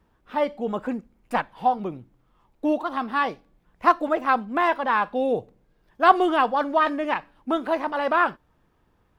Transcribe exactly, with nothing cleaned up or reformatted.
ให้กูมาขึ้นจัดห้องมึงกูก็ทำให้ถ้ากูไม่ทำแม่ก็ด่ากูแล้วมึงอ่ะวันวันหนึ่งอ่ะมึงเคยทำอะไรบ้าง